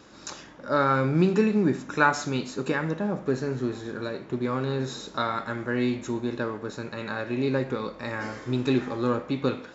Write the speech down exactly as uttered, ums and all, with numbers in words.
uh, mingling with classmates. Okay, I'm the type of person who's like, to be honest, uh, I'm very jovial type of person, and I really like to uh, mingle with a lot of people.